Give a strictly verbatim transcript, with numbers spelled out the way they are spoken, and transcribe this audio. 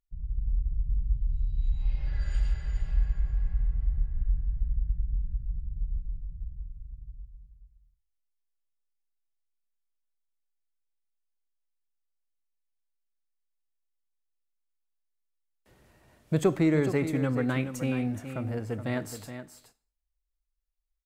Mitchell Peters, A two number nineteen, from his advanced